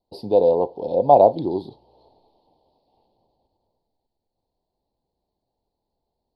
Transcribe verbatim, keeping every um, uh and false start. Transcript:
Cinderela, pô. É maravilhoso.